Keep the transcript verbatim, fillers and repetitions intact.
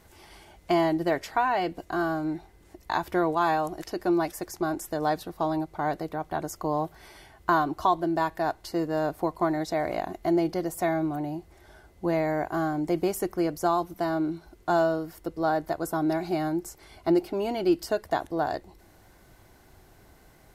And their tribe, um, after a while, it took them like six months, their lives were falling apart, they dropped out of school, um, called them back up to the Four Corners area. And they did a ceremony where um, they basically absolved them of the blood that was on their hands, and the community took that blood